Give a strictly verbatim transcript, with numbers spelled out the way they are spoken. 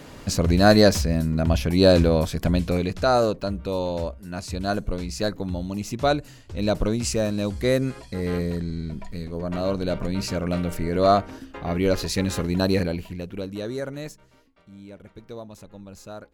ordinarias en la mayoría de los estamentos del Estado, tanto nacional, provincial como municipal. En la provincia de Neuquén, el, el gobernador de la provincia, Rolando Figueroa, abrió las sesiones ordinarias de la legislatura el día viernes, y al respecto vamos a conversar